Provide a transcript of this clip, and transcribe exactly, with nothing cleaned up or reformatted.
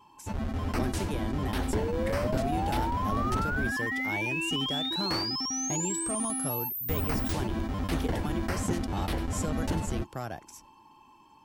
Once again, that's at w w w dot elemental research inc dot com and use promo code Vegas twenty to get twenty percent off silver and zinc products.